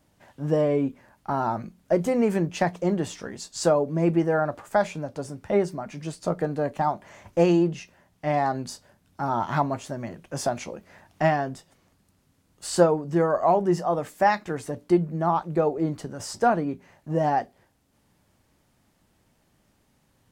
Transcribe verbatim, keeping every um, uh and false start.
They, um, it didn't even check industries. So maybe they're in a profession that doesn't pay as much. It just took into account age and uh, how much they made, essentially. And so there are all these other factors that did not go into the study that